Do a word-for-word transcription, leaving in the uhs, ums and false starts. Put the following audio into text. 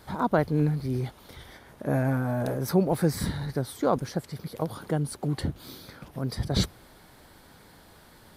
Arbeiten, die, äh, das Homeoffice, das ja, beschäftigt mich auch ganz gut. Und das